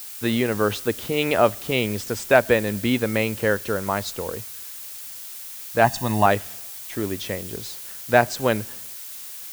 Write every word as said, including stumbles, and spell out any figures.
the universe, the King of Kings, to step in and be the main character in my story, that's when life truly changes. That's when